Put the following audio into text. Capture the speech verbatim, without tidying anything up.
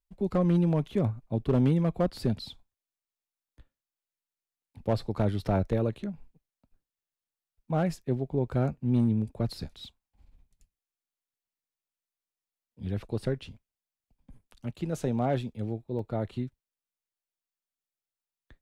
Vou colocar o mínimo aqui, ó, altura mínima quatrocentos. Posso colocar ajustar a tela aqui, ó. Mas eu vou colocar mínimo quatrocentos. E já ficou certinho. Aqui nessa imagem eu vou colocar aqui